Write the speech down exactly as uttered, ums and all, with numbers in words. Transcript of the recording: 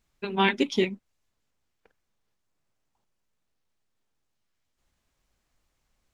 vardı ki.